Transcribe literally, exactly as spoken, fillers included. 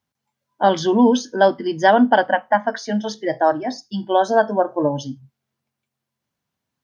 Els zulus la utilitzaven per a tractar afeccions respiratòries, inclosa la tuberculosi.